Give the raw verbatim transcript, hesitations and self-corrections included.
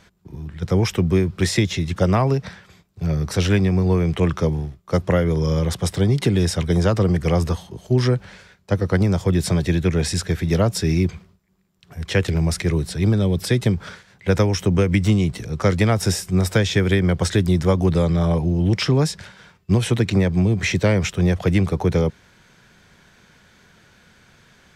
для того, чтобы пресечь эти каналы. К сожалению, мы ловим только, как правило, распространителей, с организаторами гораздо хуже, так как они находятся на территории Российской Федерации и тщательно маскируются. Именно вот с этим, для того, чтобы объединить. Координация в настоящее время, последние два года она улучшилась, но все-таки мы считаем, что необходим какой-то